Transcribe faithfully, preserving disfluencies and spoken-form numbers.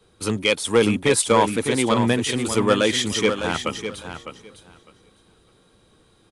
and gets really pissed off if anyone mentions the relationship happened.